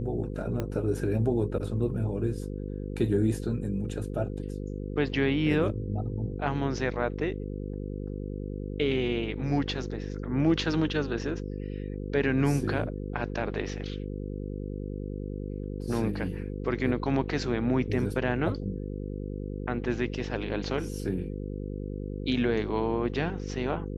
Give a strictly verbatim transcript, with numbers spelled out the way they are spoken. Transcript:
Bogotá, el atardecer en Bogotá son los mejores que yo he visto en, en muchas partes. Pues yo he ido El Marco. a Monserrate eh, muchas veces, muchas, muchas veces, pero nunca Sí, atardecer, nunca, sí, porque uno como que sube muy es temprano espectacular. antes de que salga el sol Sí. y luego ya se va.